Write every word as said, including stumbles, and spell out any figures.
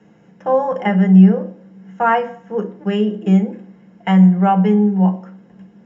Toh Avenue five Footway Inn and Robin Walk